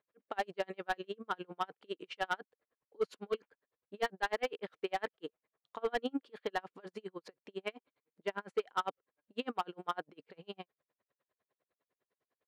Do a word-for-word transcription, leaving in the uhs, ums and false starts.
پائی جانے والی معلومات کی اشاعت اس ملک یا دائرہ اختیار کے قوانین کی خلاف ورزی ہو سکتی ہے جہاں سے آپ یہ معلومات دیکھ رہے ہیں۔